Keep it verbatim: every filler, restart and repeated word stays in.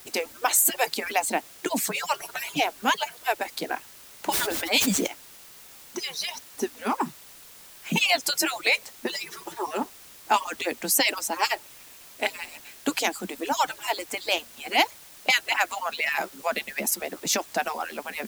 det är massa böcker jag vill läsa. Då får jag låna hem alla de här böckerna på för mig. Det är jättebra. Helt otroligt. Hur länge får man ha dem? Ja, du, då säger de så här. Eh, då kanske du vill ha de här lite längre än det här vanliga, vad det nu är som är nummer tjugoåtta dagar eller vad det är.